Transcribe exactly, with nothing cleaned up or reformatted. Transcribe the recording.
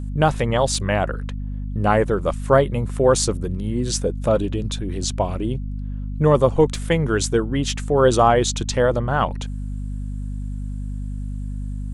Nothing else mattered, neither the frightening force of the knees that thudded into his body, nor the hooked fingers that reached for his eyes to tear them out.